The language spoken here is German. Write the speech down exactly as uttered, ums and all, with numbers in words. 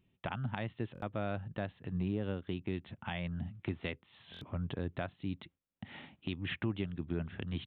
Dann heißt es aber, das Nähere regelt ein Gesetz und äh, das sieht eben Studiengebühren für nicht